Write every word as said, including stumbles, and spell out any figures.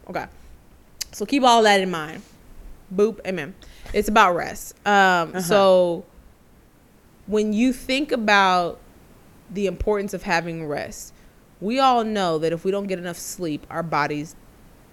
Okay. So keep all that in mind. Boop. Amen. It's about rest. Um, uh-huh. So when you think about the importance of having rest, we all know that if we don't get enough sleep, our bodies